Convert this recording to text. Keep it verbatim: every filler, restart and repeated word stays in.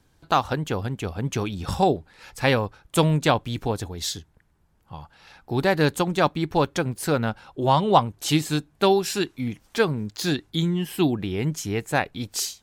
到很久很久很久以后才有宗教逼迫这回事。哦、古代的宗教逼迫政策呢，往往其实都是与政治因素连结在一起。